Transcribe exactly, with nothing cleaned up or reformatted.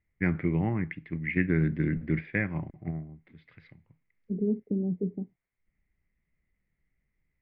c'est un peu grand et puis tu es obligé de, de, de le faire en, en te stressant, quoi. Exactement, c'est ça.